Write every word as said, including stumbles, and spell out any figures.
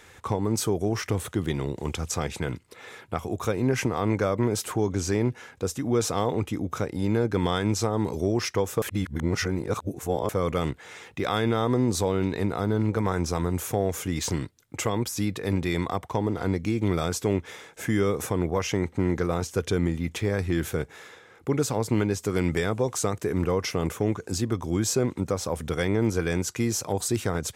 Abkommen zur Rohstoffgewinnung unterzeichnen. Nach ukrainischen Angaben ist vorgesehen, dass die U S A und die Ukraine gemeinsam Rohstoffe fördern. Die Einnahmen sollen in einen gemeinsamen Fonds fließen. Trump sieht in dem Abkommen eine Gegenleistung für von Washington geleistete Militärhilfe. Bundesaußenministerin Baerbock sagte im Deutschlandfunk, sie begrüße, dass auf Drängen Selenskys auch Sicherheitspolitik